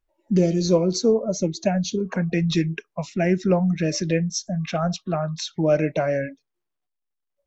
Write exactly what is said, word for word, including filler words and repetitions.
There is also a substantial contingent of lifelong residents and transplants who are retired.